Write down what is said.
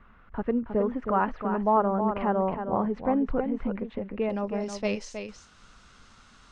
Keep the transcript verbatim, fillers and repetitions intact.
Puffin filled his glass from a bottle in the kettle, while his friend put his handkerchief again over his face.